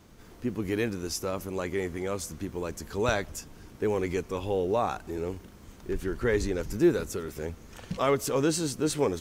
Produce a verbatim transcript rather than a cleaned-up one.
people get into this stuff, and like anything else that people like to collect, they want to get the whole lot, you know, if you're crazy enough to do that sort of thing. I would say, oh, this is this one is